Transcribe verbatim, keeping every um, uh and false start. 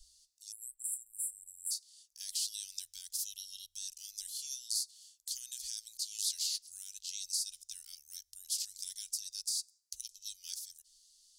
actually on their back foot a little bit, on their heels, kind of having to use their strategy instead of their outright brute strength. And I gotta tell you, that's probably my favorite.